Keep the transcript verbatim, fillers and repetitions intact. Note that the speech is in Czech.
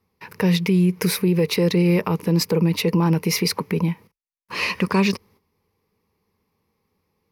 Každý tu svou večeři a ten stromeček má na té své skupině. Dokáže